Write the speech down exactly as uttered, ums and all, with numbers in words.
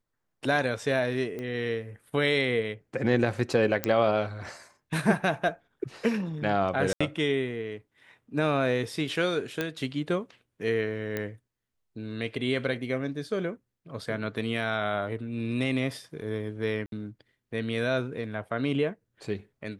Claro, o sea, eh, eh, fue... Tenés la fecha de la clavada. No, pero Así que, no, eh, sí, yo, yo de chiquito eh, me crié prácticamente solo, o sea, no tenía nenes eh, de, de mi edad en la familia. sí.